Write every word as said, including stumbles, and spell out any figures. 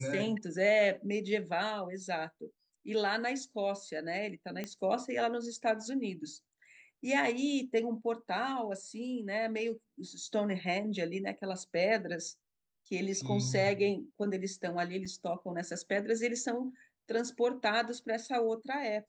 né? seiscentos, é medieval, exato. E lá na Escócia, né? Ele está na Escócia e ela nos Estados Unidos. E aí tem um portal assim, né? Meio Stonehenge ali, né? Aquelas pedras que eles Sim. conseguem, quando eles estão ali, eles tocam nessas pedras e eles são transportados para essa outra época.